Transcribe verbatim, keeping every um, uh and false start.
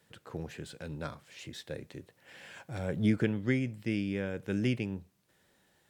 Cautious enough, she stated. Uh, you can read the uh, the leading